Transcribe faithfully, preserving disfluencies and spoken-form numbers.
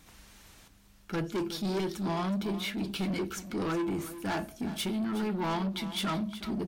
But the key advantage we can exploit is that you generally want to jump to the